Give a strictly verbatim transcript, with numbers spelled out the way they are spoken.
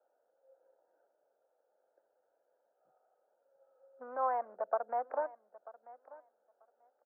No hem de permetre